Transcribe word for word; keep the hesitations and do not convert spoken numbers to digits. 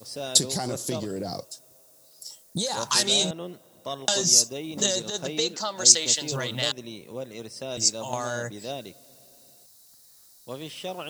to kind of figure it out. Yeah, I mean, as the, the, the big conversations right now are